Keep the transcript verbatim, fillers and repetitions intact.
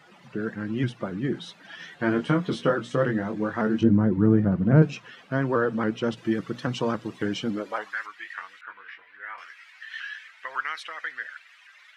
and use by use, and attempt to start sorting out where hydrogen might really have an edge and where it might just be a potential application that might never become a commercial reality. But we're not stopping there.